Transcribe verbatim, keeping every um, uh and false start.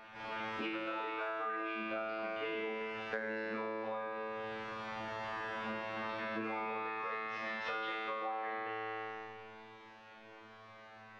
Even though evaporation does continue, there is no point. No liquids, such as the water.